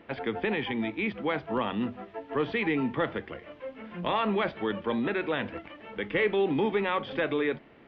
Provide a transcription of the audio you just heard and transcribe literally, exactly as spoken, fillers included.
task of finishing the east-west run proceeding perfectly. On westward from mid-Atlantic, the cable moving out steadily at